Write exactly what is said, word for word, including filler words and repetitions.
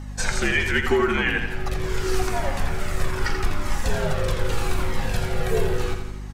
They need to be coordinated.